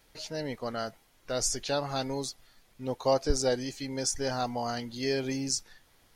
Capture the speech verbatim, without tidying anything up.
نمی‌کند. دست کم هنوز نکات ظریفی مثل هماهنگی ریز